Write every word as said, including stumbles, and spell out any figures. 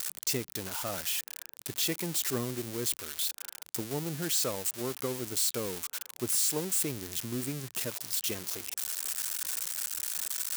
ticked in a hush. The chickens droned in whispers. The woman herself worked over the stove, with slow fingers moving the kettles gently.